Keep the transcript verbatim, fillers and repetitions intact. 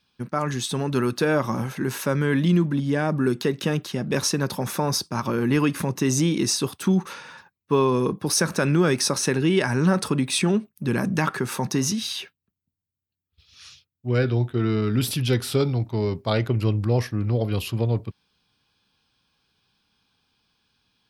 nous parle justement de l'auteur, euh, le fameux, l'inoubliable, quelqu'un qui a bercé notre enfance par euh, l'heroic fantasy et surtout, pour, pour certains de nous avec Sorcellerie, à l'introduction de la dark fantasy. Ouais, donc euh, le, le Steve Jackson, donc euh, pareil comme John Blanche, le nom revient souvent dans le podcast.